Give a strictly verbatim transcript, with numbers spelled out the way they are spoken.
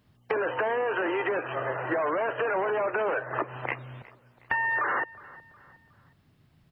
In the stands, or you just y'all resting, or what are y'all doing?